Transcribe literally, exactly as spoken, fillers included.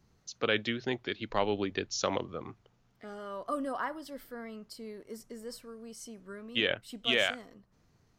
but I do think that he probably did some of them. Oh, oh no, I was referring to, is is this where we see Rumi? Yeah. She busts yeah. in.